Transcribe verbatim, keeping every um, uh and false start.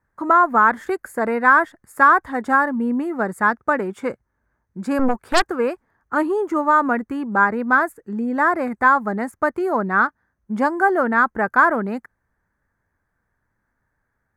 માં વાર્ષિક સરેરાશ સાત હજાર મીમી વરસાદ પડે છે, જે મુખ્યત્વે અહીં જોવા મળતી બારેમાસ લીલા રહેતા વનસ્પતિઓના જંગલોના પ્રકારોને